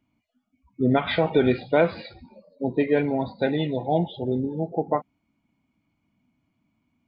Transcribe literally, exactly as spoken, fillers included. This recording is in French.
Les marcheurs de l'espace ont également installé une rampe sur le nouveau compartiment.